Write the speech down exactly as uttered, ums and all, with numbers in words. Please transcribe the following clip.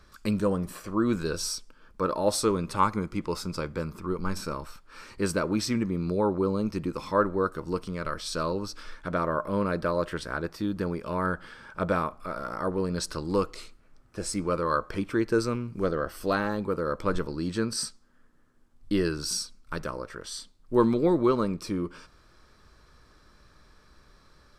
in going through this, but also in talking with people since I've been through it myself, is that we seem to be more willing to do the hard work of looking at ourselves, about our own idolatrous attitude, than we are about uh, our willingness to look to see whether our patriotism, whether our flag, whether our Pledge of Allegiance is idolatrous. We're more willing to